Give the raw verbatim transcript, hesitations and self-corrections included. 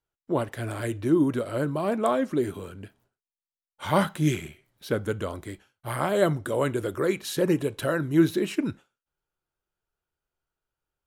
What can I do to earn my livelihood?" "Hark ye," said the donkey, "I am going to the great city to turn musician."